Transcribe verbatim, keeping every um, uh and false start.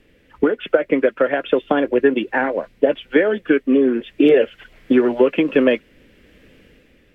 We're expecting that perhaps he'll sign it within the hour. That's very good news if you're looking to make